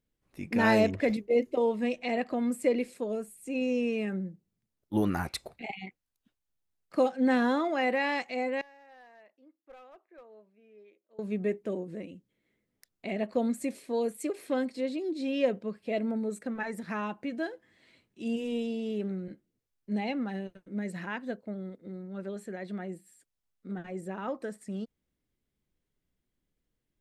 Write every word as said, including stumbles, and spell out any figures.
Fica Na aí, época de Beethoven, era como se ele fosse. lunático. co- Não, era, era impróprio ouvir, ouvir Beethoven. Era como se fosse o funk de hoje em dia, porque era uma música mais rápida e, né, mais, mais rápida, com uma velocidade mais, mais alta, assim.